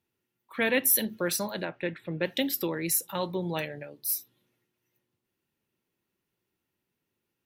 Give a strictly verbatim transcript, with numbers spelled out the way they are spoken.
Credits and personnel adapted from "Bedtime Stories" album liner notes.